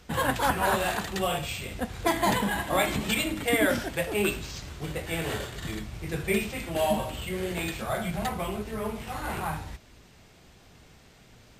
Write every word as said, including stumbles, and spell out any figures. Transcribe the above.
and all that blood shit. All right? He didn't pair the apes with the animals, dude. It's a basic law of human nature. All right? You gotta run with your own time.